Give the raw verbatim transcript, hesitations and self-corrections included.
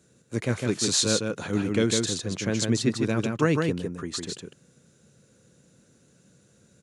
The Catholics assert that the Holy Ghost has been transmitted without a break in their priesthood.